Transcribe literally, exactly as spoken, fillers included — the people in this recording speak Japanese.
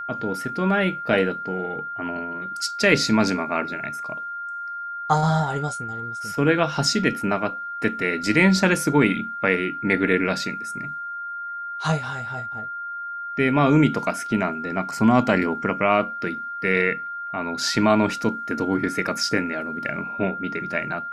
あと、瀬戸内海だと、あの、ちっちゃい島々があるじゃないですか。ああ、ありますね、ありますね。それが橋でつながってて、自転車ですごいいっぱい巡れるらしいんですね。はいはいはいはい。で、まあ、海とか好きなんで、なんかそのあたりをプラプラっと行って、あの、島の人ってどういう生活してんねやろみたいなのを見てみたいなっ